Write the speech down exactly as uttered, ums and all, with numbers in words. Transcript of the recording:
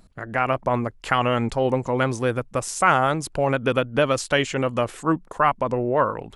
I got up on the counter and told Uncle Emsley that the signs pointed to the devastation of the fruit crop of the world.